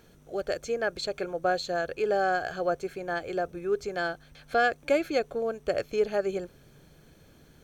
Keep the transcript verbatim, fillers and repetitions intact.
وتأتينا بشكل مباشر إلى هواتفنا إلى بيوتنا، فكيف يكون تأثير هذه